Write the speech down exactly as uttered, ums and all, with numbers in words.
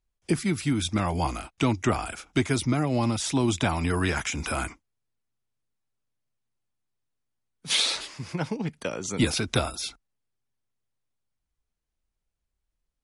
If you've used marijuana, don't drive, because marijuana slows down your reaction time. No, it doesn't. Yes, it does.